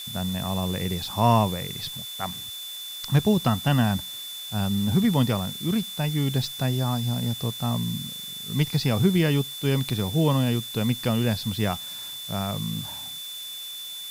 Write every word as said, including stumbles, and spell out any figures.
tänne alalle edes haaveilisi, mutta me puhutaan tänään äm, hyvinvointialan yrittäjyydestä ja, ja, ja tota, mitkä siellä on hyviä juttuja, mitkä siellä on huonoja juttuja, mitkä on yleensä semmoisia äm,